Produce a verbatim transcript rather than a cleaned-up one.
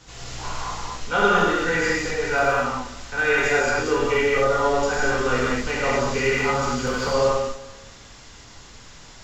Another really crazy thing is that um, I know you guys have a little game, but all the time they would like make all these game hunts and jokes all up.